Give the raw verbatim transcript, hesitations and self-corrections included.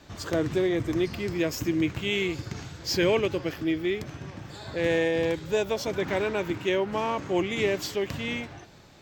Συγχαρητήρια για την νίκη, διαστημική σε όλο το παιχνίδι. Ε, δεν δώσατε κανένα δικαίωμα, πολύ εύστοχοι.